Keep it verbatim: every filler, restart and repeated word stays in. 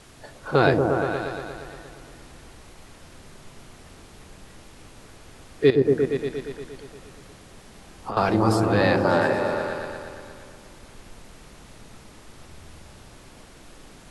はい。ええ、ありますね。はい。